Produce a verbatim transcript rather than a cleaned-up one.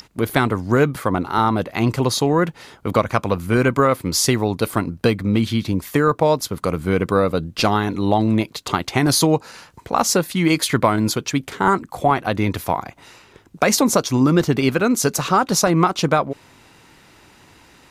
We've found a rib from an armoured ankylosaurid. We've got a couple of vertebrae from several different big meat-eating theropods. We've got a vertebra of a giant long-necked titanosaur, plus a few extra bones which we can't quite identify. Based on such limited evidence, it's hard to say much about what